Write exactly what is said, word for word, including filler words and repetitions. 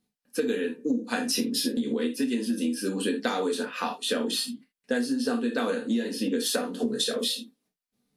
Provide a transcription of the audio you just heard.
这个人误判情势，以为这件事情似乎对大卫是好消息，但事实上对大卫来讲依然是一个伤痛的消息。